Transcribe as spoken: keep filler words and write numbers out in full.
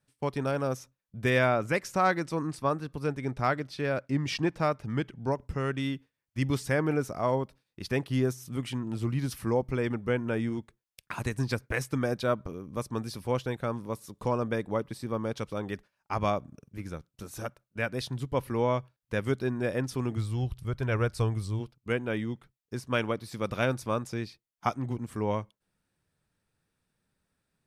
forty-niners, der sechs Targets und einen zwanzig-prozentigen Target-Share im Schnitt hat mit Brock Purdy. Deebo Samuel ist out. Ich denke, hier ist wirklich ein solides Floor-Play mit Brandon Ayuk. Hat jetzt nicht das beste Matchup, was man sich so vorstellen kann, was Cornerback, Wide Receiver Matchups angeht. Aber wie gesagt, das hat, der hat echt einen super Floor. Der wird in der Endzone gesucht, wird in der Red Zone gesucht. Brandon Ayuk ist mein Wide Receiver dreiundzwanzig, hat einen guten Floor.